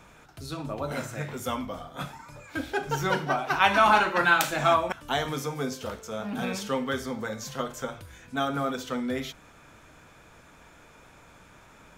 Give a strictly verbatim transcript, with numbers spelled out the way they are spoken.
Zumba, what did I say? Zumba. Zumba. I know how to pronounce it home. I am a Zumba instructor mm-hmm. and a Strong Boy Zumba instructor, now known as Strong Nation.